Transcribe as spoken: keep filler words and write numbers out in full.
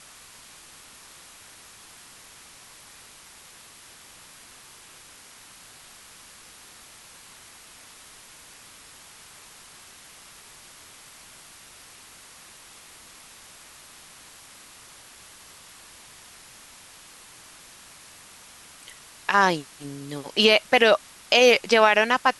Ay, no. Y, eh, pero eh, llevaron a Pat